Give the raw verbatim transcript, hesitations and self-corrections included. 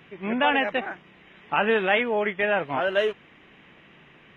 முந்தா நேத்து அது லைவ் ஓடிட்டே தான் இருக்கும். அது லைவ்